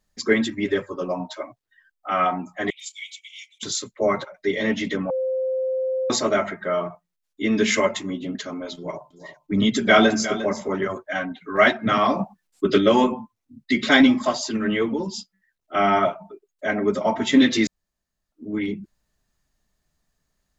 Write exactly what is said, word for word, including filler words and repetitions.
is going to be there for the long term. Um, and it's going to be able to support the energy demand of South Africa in the short to medium term as well. We need to balance the portfolio. And right now, with the low declining costs in renewables uh, and with the opportunities, we